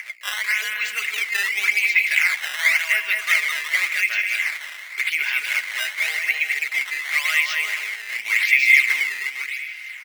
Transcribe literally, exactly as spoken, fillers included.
I'm always looking for more music to add to our ever-growing database. If you have a record that you can comprise or a C D